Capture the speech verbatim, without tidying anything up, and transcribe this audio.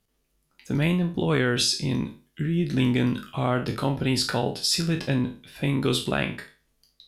The main employers in Riedlingen are the companies called Sillit and Feinguss Blank.